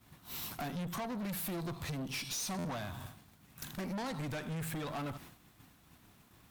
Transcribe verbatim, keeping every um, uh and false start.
Uh, you probably feel the pinch somewhere. It might be that you feel unappreciated